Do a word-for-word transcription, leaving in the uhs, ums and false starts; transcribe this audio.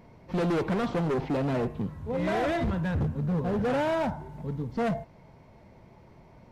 Lele o kana songo flana yake. Wallahi madan odo. Aizara odo. Se